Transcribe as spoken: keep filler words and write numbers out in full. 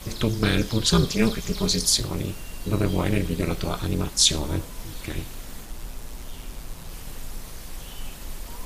il tuo bel pulsantino che ti posizioni dove vuoi nel video la tua animazione, ok?